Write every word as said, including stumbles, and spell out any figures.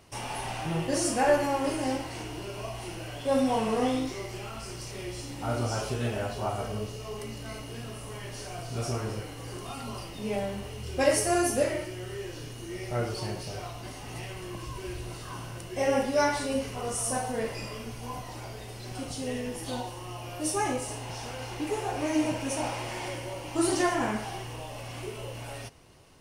This is better than Arena. You have more room. I don't have shit in there, that's why I have room. That's the reason. Yeah. But it still is bigger. Probably the same size. And like you actually have a separate kitchen and stuff. It's nice. You could really hook this up. Who's the Gemini?